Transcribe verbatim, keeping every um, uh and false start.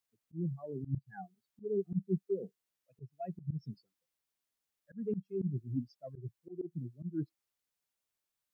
The cool Halloween town is feeling unfulfilled, like his life is missing something. Everything changes when he discovers a portal to the wondrous